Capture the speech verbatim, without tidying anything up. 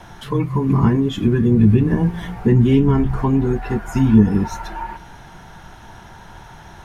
Vollkommen einig über den Gewinner, wenn jemand Condorcet-Sieger ist.